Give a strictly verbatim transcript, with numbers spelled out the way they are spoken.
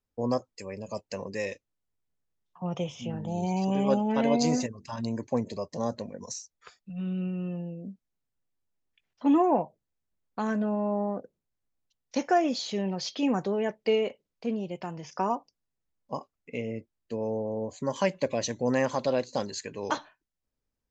こうなってはいなかったので、そうですようん、それは、あれは人生ね。のターニングポイントだったなと思います。うーん。その、あの、世界一周の資金はどうやって手に入れたんですか？あ、えーっと、その入った会社ごねん働いてたんですけど、あ、